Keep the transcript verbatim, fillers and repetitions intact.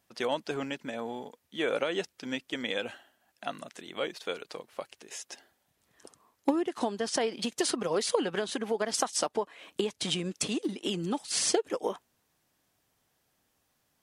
Att jag har inte hunnit med att göra jättemycket mer än att driva just företag faktiskt. Och hur det kom det sig, gick det så bra i Sollebrunn så du vågade satsa på ett gym till i Nossebro?